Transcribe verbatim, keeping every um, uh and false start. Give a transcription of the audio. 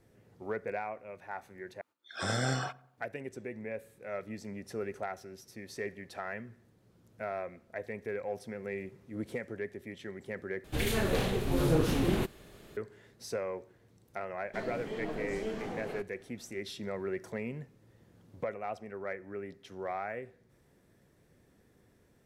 rip it out of half of your task. I think it's a big myth of using utility classes to save you time. Um, I think that ultimately we can't predict the future, and we can't predict. So I don't know, I, I'd rather pick a, a method that keeps the H T M L really clean, but allows me to write really dry